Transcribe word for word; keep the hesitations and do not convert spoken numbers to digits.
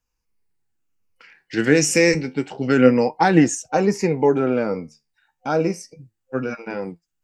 Je vais essayer de te trouver le nom. Alice. Alice in Borderland. Alice in Borderland.